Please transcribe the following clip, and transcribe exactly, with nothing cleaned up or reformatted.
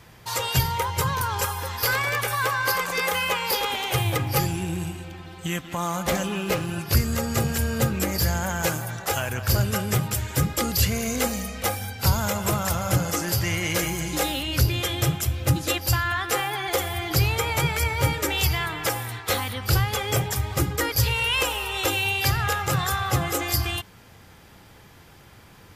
ये पागल दिल मेरा हर पल तुझे आवाज दे। ये दिल ये पागल दिल मेरा हर पल तुझे आवाज दे।